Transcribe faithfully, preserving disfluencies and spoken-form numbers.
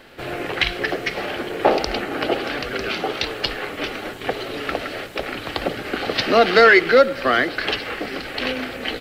Not very good, Frank.